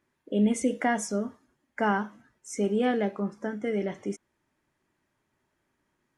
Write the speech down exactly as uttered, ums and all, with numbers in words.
En ese caso, "k" sería la constante de elasticidad.